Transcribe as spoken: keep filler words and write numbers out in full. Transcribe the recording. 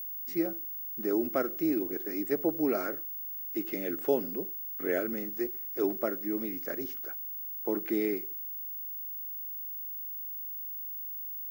de un partido que se dice popular y que en el fondo realmente es un partido militarista, porque